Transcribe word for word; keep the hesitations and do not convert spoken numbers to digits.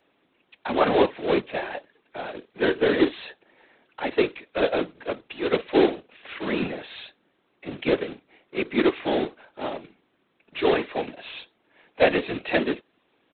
I want to avoid that. Uh, there, there is, I think, a, a, a beautiful freeness in giving, a beautiful um, joyfulness that is intended